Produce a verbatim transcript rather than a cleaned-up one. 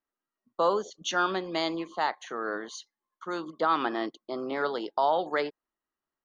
Both German manufacturers proved dominant in nearly all race